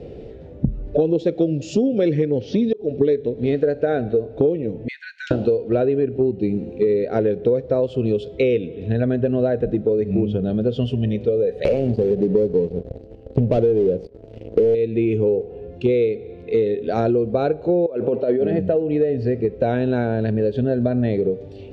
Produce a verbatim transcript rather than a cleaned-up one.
Cuando se consume el genocidio completo. Mientras tanto, coño. Mientras tanto, Vladimir Putin eh, alertó a Estados Unidos. Él generalmente no da este tipo de discursos, mm. generalmente son sus ministros de defensa y ese tipo de cosas. Un par de días. Él dijo que eh, a los barcos, al portaaviones mm. estadounidense que está en, la, en las inmediaciones del Mar Negro,